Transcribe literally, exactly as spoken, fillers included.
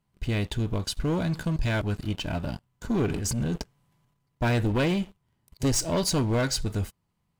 P I Toolbox Pro and compare with each other. Cool, isn't it? By the way, this also works with the